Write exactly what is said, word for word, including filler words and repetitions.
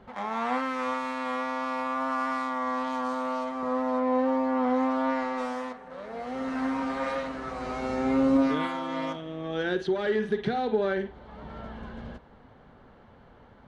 No, that's why he's the cowboy.